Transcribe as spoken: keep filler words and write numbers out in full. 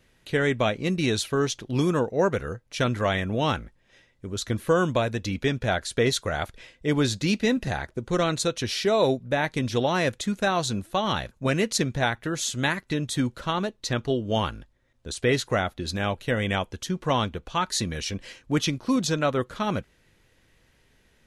carried by India's first lunar orbiter, Chandrayaan one. It was confirmed by the Deep Impact spacecraft. It was Deep Impact that put on such a show back in July of two thousand five when its impactor smacked into Comet Tempel one. The spacecraft is now carrying out the two-pronged epoxy mission, which includes another comet.